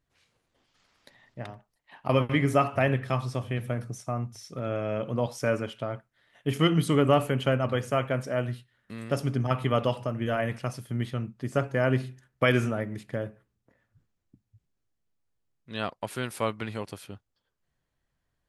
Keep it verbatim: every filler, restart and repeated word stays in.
Ja. Aber wie gesagt, deine Kraft ist auf jeden Fall interessant äh, und auch sehr, sehr stark. Ich würde mich sogar dafür entscheiden, aber ich sage ganz ehrlich, Mhm. das mit dem Haki war doch dann wieder eine Klasse für mich und ich sage dir ehrlich, beide sind eigentlich geil. Ja, auf jeden Fall bin ich auch dafür.